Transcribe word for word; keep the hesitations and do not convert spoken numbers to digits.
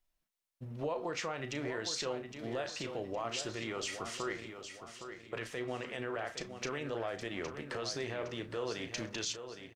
what we're trying to do here is still let people watch the videos for free. But if they want to interact during the live video, because they have the ability to dis